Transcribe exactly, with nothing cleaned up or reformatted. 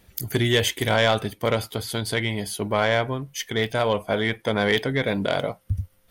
Frigyes király állt egy parasztasszony szegényes szobájában, s krétával felírta nevét a gerendára.